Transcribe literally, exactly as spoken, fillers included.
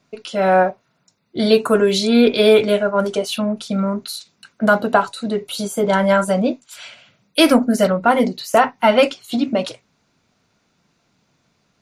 euh, l'écologie et les revendications qui montent d'un peu partout depuis ces dernières années. Et donc nous allons parler de tout ça avec Philippe Maquet.